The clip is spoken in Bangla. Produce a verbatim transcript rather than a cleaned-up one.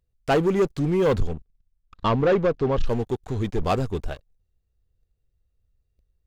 তাই বলিয়া তুমি অধম, আমরাই বা তোমার সমকক্ষ হইতে বাধা কোথায়?